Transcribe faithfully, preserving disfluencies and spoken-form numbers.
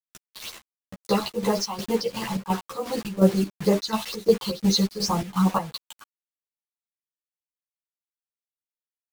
Dort unterzeichnete er ein Abkommen über die wirtschaftliche technische Zusammenarbeit.